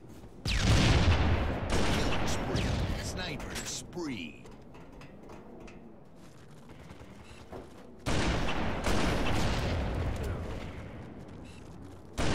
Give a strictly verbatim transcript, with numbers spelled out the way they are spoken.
Killing spree. Sniper spree.